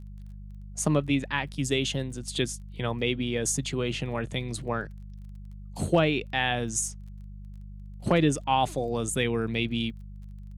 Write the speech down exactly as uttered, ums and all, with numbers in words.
some of these accusations, it's just, you know, maybe a situation where things weren't quite as quite as awful as they were maybe